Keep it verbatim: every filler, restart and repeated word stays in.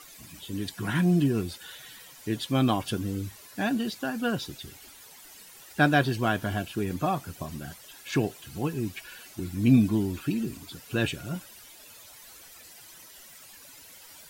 in its grandeurs, its monotony, and its diversity. And that is why perhaps we embark upon that short voyage with mingled feelings of pleasure